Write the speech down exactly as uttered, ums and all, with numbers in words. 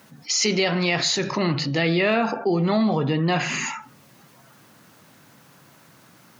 Ces dernières se comptent d'ailleurs au nombre de neuf.